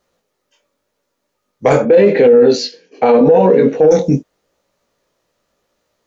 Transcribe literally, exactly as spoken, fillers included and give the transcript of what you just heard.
But bakers are more important